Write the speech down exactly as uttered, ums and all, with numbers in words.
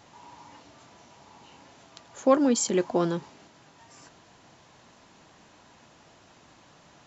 формы из силикона